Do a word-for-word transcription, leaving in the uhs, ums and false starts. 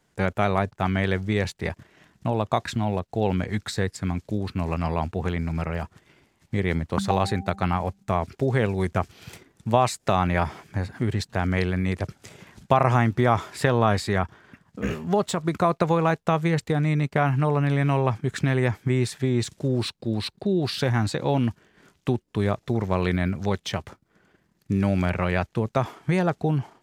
tai laittaa meille viestiä. nolla kaksi nolla kolme yksi seitsemän kuusi nolla nolla on puhelinnumero ja Mirjami tuossa lasin takana ottaa puheluita vastaan ja yhdistää meille niitä parhaimpia sellaisia. WhatsAppin kautta voi laittaa viestiä niin ikään nolla neljä nolla yksi neljä viisi viisi kuusi kuusi kuusi. Sehän se on tuttu ja turvallinen WhatsApp-numero. Ja tuota, vielä kun